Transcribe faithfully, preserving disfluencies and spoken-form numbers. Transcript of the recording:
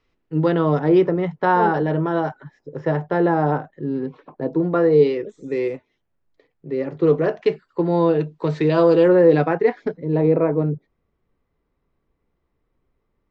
Bueno, ahí también está la armada, o sea, está la, el- la tumba de, de, de Arturo Prat, que es como el- considerado el héroe de la patria en la guerra con...